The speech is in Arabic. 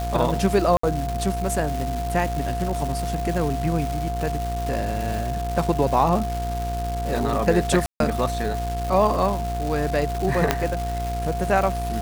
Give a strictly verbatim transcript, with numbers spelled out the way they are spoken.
اه نشوف ال اه نشوف مثلا من ساعه من ألفين وخمستاشر كده والبي واي دي ابتدت آه تاخد وضعها، ابتدت تشوف ما بيخلصش ده اه اه وبقت اوبر وكده، فانت تعرف